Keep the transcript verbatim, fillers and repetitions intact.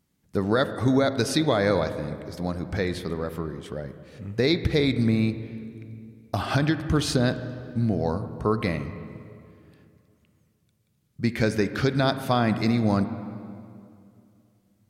The ref, who the C Y O, I think, is the one who pays for the referees, right? Mm-hmm. They paid me one hundred percent more per game because they could not find anyone